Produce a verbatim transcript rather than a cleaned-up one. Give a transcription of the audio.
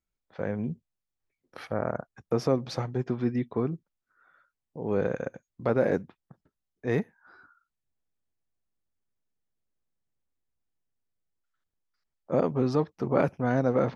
فاهمني؟ فاتصل بصاحبته فيديو كول، وبدأت. ايه؟ اه بالظبط، بقت معانا بقى